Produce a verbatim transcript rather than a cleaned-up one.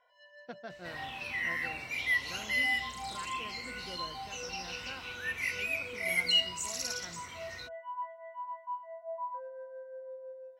Oke. Nah mungkin terakhir aku juga baca ternyata kayaknya perpindahan info ini akan